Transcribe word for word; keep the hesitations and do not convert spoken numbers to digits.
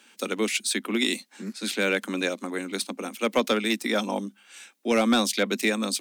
börspsykologi, mm. så skulle jag rekommendera att man går in och lyssnar på den. För där pratar vi lite grann om våra mänskliga beteenden som